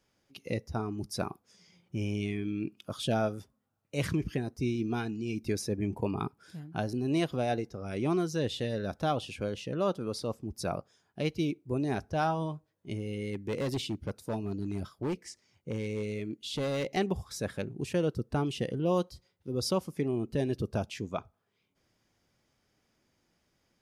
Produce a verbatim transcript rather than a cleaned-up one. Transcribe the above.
את המוצר. עכשיו, איך מבחינתי, מה אני הייתי עושה במקומה? כן. אז נניח והיה לי את הרעיון הזה של אתר ששואל שאלות ובסוף מוצר. הייתי בונה אתר אה, באיזושהי פלטפורמה, נניח וויקס, אה, שאין בו שכל. הוא שואל את אותם שאלות ובסוף אפילו נותן את אותה תשובה.